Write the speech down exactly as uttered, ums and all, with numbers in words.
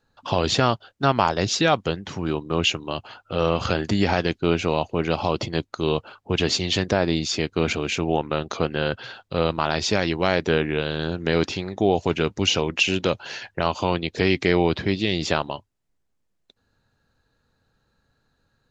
好像那马来西亚本土有没有什么呃很厉害的歌手啊，或者好听的歌，或者新生代的一些歌手，是我们可能呃马来西亚以外的人没有听过或者不熟知的，然后你可以给我推荐一下吗？